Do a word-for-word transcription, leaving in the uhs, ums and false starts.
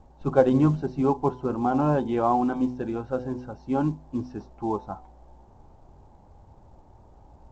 Su cariño obsesivo por su hermano la lleva a una misteriosa sensación incestuosa.